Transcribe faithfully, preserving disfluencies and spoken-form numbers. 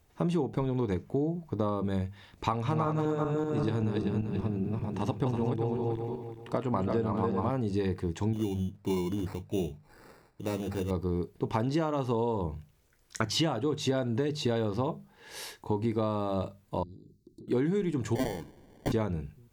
삼십오 평 정도 됐고, 그 다음에 방 하나는 이제 한, 이제 한, 한, 한 다섯 평 정도가 좀 안 되는 방만 이제 그 전기 온돌이 있었고, 그 다음에 제가 그 또 반지하라서, 아, 지하죠. 지하인데 지하여서 거기가 어, 열 효율이 좀 좋아. 지하는.